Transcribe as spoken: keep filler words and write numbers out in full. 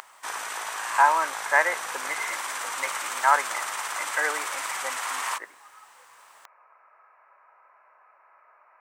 I will credit the mission of making Nottingham an early intervention city.